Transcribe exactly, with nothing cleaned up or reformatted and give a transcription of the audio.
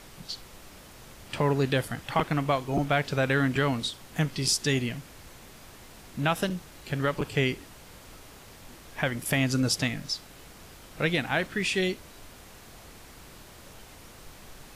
It's totally different. Talking about going back to that Aaron Jones empty stadium. Nothing can replicate having fans in the stands. But again, I appreciate